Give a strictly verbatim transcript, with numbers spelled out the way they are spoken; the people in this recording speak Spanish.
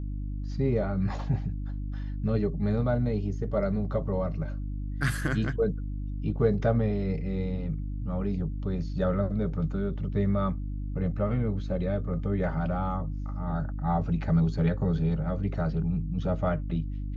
Sí, ah, no. No, yo, menos mal me dijiste para nunca probarla. Y, cuen- y cuéntame, eh, Mauricio, pues ya hablando de pronto de otro tema, por ejemplo, a mí me gustaría de pronto viajar a, a- a África, me gustaría conocer África, hacer un, un safari.